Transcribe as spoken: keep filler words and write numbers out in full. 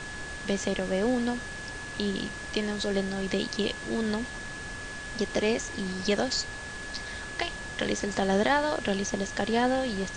B cero, B uno, y tiene un solenoide Y uno, Y tres y Y dos. Ok, realiza el taladrado, realiza el escariado y este